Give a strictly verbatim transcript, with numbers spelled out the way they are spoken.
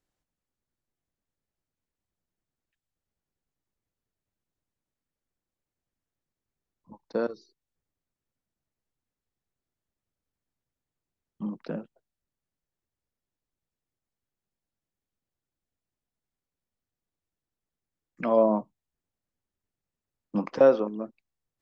ممتاز. ممتاز. اه. ممتاز والله.